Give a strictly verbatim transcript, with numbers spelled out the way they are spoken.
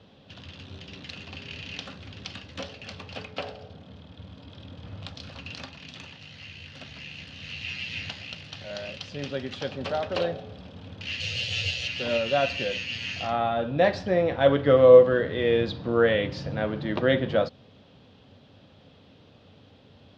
Alright, seems like it's shifting properly. So that's good. Uh, next thing I would go over is brakes, and I would do brake adjustment.